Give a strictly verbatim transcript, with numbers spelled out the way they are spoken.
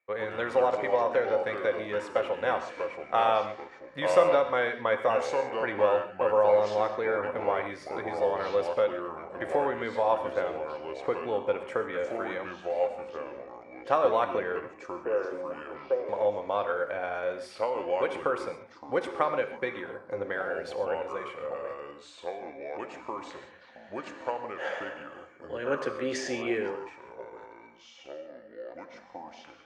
And there's a lot of people out there that think that he is special. Now, um, you summed up my, my thoughts pretty well overall on Locklear and why he's he's low on our list. But before we move off of him, quick little bit of trivia for you. Tyler Locklear, my alma mater, as which person, which prominent figure in the Mariners organization? Which person, which prominent figure? Well, he went to B C U. Which person?